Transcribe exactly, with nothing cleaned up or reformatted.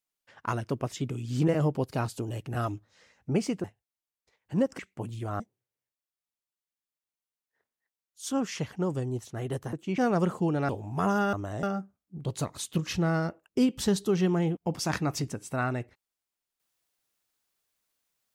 Ale to patří do jiného podcastu, ne k nám. My si to hned podíváme, co všechno vevnitř najdete. Na vrchu na nás malá, docela stručná, i přesto, že mají obsah na třicet stránek.